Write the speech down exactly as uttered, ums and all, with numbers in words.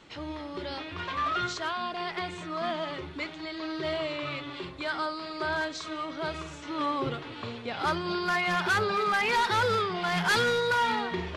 حورة شعرها أسود مثل الليل، يا الله شو هالصورة، يا الله يا الله يا الله يا الله